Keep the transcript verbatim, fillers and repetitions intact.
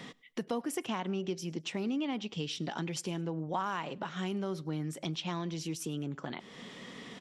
The Focus Academy gives you the training and education to understand the why behind those wins and challenges you're seeing in clinic.